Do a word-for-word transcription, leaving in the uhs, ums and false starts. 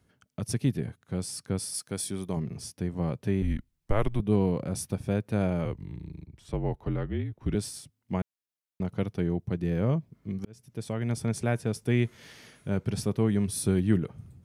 atsakyti, kas, kas, kas jūs domins. Tai va, tai perduodu estafetę savo kolegai, kuris man vieną kartą jau padėjo vesti tiesioginės transliacijas, tai pristatau jums Julių.